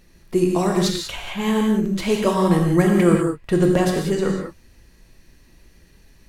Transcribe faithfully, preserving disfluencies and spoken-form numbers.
the artist can take on and render to the best of his or her